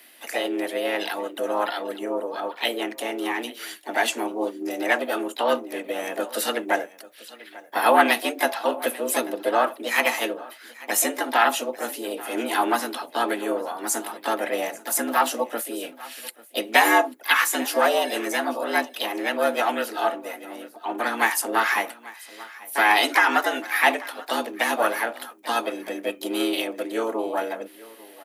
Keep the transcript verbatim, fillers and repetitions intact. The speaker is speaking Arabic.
هتلاقي ان الريال او الدولار او اليورو او ايا كان يعني مبقاش موجود، لان ده بيبقى مرتبط باقتصاد البلد. فهو انك انت تحط فلوسك بالدولار دي حاجة حلوة، بس انت متعرفش بكرة في ايه، فاهمني؟ او مثلا تحطها باليورو او مثلا تحطها بالريال، بس انت متعرفش بكرة في ايه. الدهب احسن شوية، لان زي ما بقولك يعني زي ما بقولك دي عملة الارض، يعني عمرها ما هيحصل لها حاجة. فانت عامة حابب تحطها بالذهب ولا حابب تحطها بالجنيه باليورو ولا بال